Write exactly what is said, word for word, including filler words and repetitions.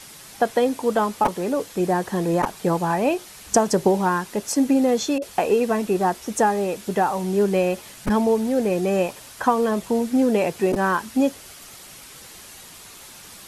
တသိန်းကိုတောင်ပေါက်တယ်လို့ဒေတာခန်တွေကပြောပါတယ်။ကြောက်ကြပိုးဟာကချင်ပြည်နယ်ရှိအေးပိုင်းဒေတာဖြစ်ကြတဲ့ဘူတာအောင်မြို့နယ်၊ငမိုမြို့နယ်နဲ့ခေါင်လန်ဖူးမြို့နယ်အတွင်းကမြစ်